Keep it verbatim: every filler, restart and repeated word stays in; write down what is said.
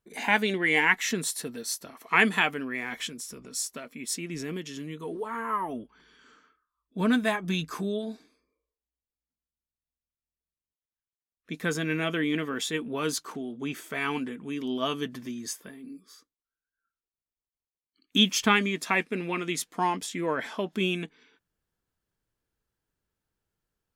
having reactions to this stuff. I'm having reactions to this stuff. You see these images and you go, wow, wouldn't that be cool? Because in another universe, it was cool. We found it. We loved these things. Each time you type in one of these prompts, you are helping